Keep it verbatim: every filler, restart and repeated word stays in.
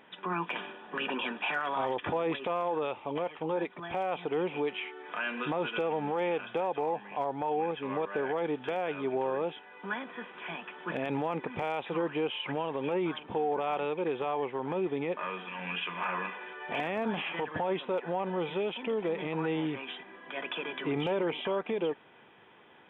broken, leaving him paralyzed. I replaced all the electrolytic capacitors, which most of them read double or more than what their rated value was. Lance's tank and one capacitor, just one of the leads pulled out of it as I was removing it. I was an only survivor. And replaced that one resistor in the emitter circuit of